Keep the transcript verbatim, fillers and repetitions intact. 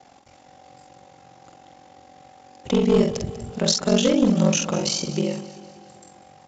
привет расскажи немножко о себе